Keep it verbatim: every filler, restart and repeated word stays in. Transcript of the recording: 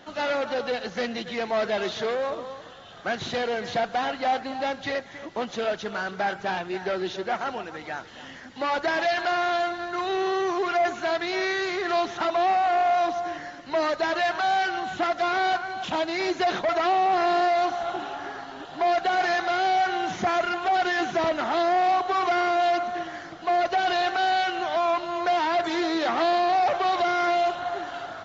قرار داده زندگی مادرشو. من شعر امشب برگردوندم که اون چرا که منبر تحویل داده شده همونه بگم. مادر من نور زمین و سماست، مادر من فقط کنیز خداست، مادر من سرور زنها بود، مادر من ام ابیها بود،